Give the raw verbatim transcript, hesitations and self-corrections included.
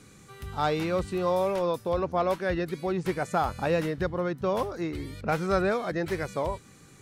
Ahí o señor, o todos los palos que a gente pode se casar. Aí a gente aproveitou e, graças a Deus, a gente casou.